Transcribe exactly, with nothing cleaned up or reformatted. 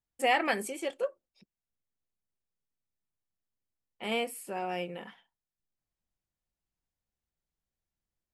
Se arman, ¿sí, cierto? Esa vaina.